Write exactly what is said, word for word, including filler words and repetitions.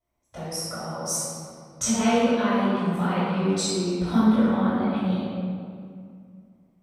those goals. Today, I invite you to ponder on any